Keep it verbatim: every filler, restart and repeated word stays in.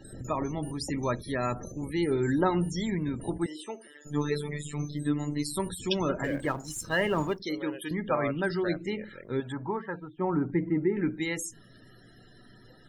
le Parlement bruxellois qui a approuvé euh, lundi une proposition de résolution qui demande des sanctions euh, à l'égard d'Israël, un vote qui a été obtenu par une majorité euh, de gauche associant le P T B, le P S